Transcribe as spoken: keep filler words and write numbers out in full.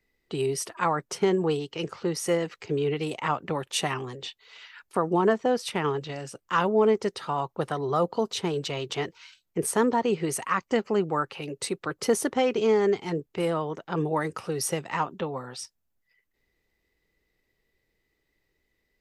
introduced our ten-week inclusive community outdoor challenge. For one of those challenges, I wanted to talk with a local change agent and somebody who's actively working to participate in and build a more inclusive outdoors.